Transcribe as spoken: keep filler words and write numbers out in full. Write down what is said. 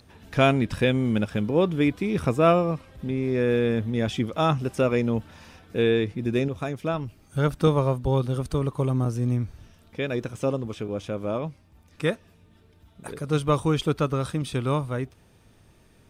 כאן איתכם מנחם ברוד, ואיתי חזר מהשבעה לצערנו ידידנו חיים פלם. ערב טוב הרב ברוד, ערב טוב לכל המאזינים. כן, היית חסר לנו בשבוע שעבר. כן. הקדוש ברוך הוא יש לו את הדרכים שלו, והיית